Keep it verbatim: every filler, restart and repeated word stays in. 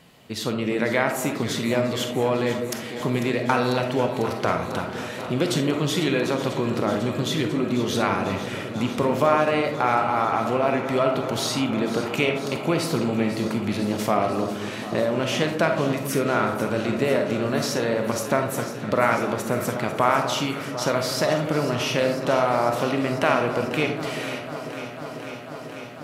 I sogni dei ragazzi consigliando scuole, come dire, alla tua portata. Invece il mio consiglio è l'esatto contrario, il mio consiglio è quello di osare, di provare a, a volare il più alto possibile, perché è questo il momento in cui bisogna farlo. È una scelta condizionata dall'idea di non essere abbastanza bravi, abbastanza capaci, sarà sempre una scelta fallimentare, perché